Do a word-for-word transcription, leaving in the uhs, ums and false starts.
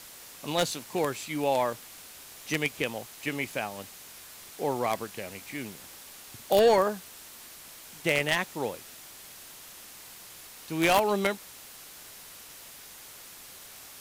Unless, of course, you are Jimmy Kimmel, Jimmy Fallon, or Robert Downey Junior Or Dan Aykroyd. Do we all remember?